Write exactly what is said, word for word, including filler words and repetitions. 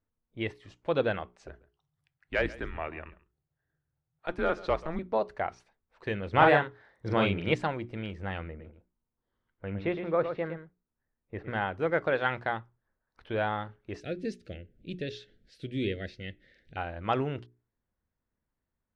Jest już po dobranocce. Ja jestem Marian. A teraz czas na mój podcast, w którym rozmawiam z moimi niesamowitymi znajomymi. Moim dzisiejszym gościem jest moja droga koleżanka, która jest artystką i też studiuje właśnie e, malunki.